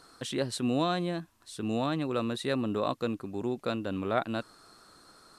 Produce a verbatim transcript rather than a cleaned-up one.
Syiah semuanya, semuanya ulama Syiah mendoakan keburukan dan melaknat